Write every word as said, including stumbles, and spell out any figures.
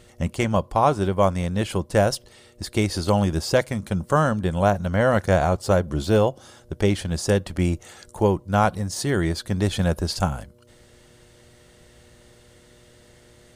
and came up positive on the initial test. His case is only the second confirmed in Latin America outside Brazil. The patient is said to be, quote, not in serious condition at this time.